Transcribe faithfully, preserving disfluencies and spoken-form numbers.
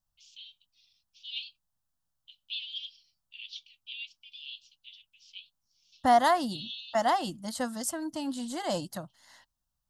Passado foi a pior, acho que a pior experiência que eu já passei. Peraí, E peraí, deixa eu ver se eu entendi direito.